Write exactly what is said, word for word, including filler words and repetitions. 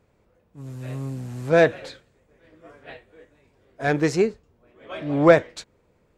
wet, and this is wet.